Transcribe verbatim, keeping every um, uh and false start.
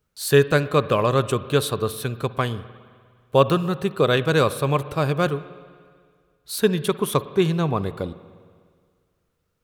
ସେ ତାଙ୍କ ଦଳର ଯୋଗ୍ୟ ସଦସ୍ୟଙ୍କ ପାଇଁ ପଦୋନ୍ନତି କରାଇବାରେ ଅସମର୍ଥ ହେବାରୁ ସେ ନିଜକୁ ଶକ୍ତିହୀନ ମନେକଲେ।